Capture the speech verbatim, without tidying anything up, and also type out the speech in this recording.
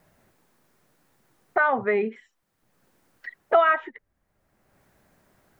Talvez. Eu acho que